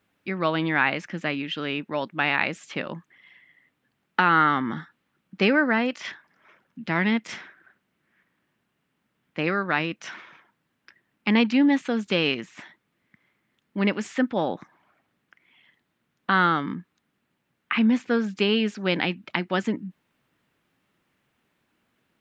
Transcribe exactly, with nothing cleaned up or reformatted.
you're rolling your eyes because I usually rolled my eyes too. Um, they were right. Darn it. They were right. And I do miss those days when it was simple. Um, I miss those days when I, I wasn't